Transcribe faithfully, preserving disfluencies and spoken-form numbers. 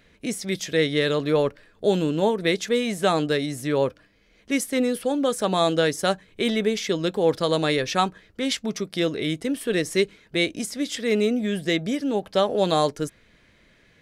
İsviçre yer alıyor. Onu Norveç ve İzlanda izliyor. Listenin son basamağında ise elli beş yıllık ortalama yaşam, beş buçuk yıl eğitim süresi ve İsviçre'nin yüzde bir nokta on altı.